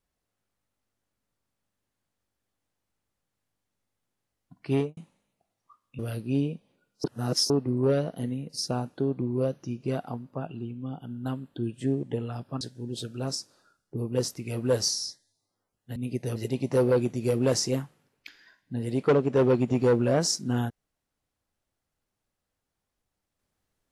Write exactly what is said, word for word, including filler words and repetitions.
Oke, dibagi satu, dua, ini satu, dua, tiga, empat, lima, enam, tujuh, delapan, sepuluh, sebelas, dua belas, tiga belas. Nah ini kita, jadi kita bagi tiga belas ya. Nah jadi kalau kita bagi tiga belas, nah